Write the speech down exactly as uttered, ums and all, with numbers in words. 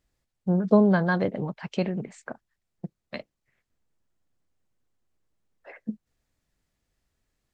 どんな鍋でも炊けるんですか？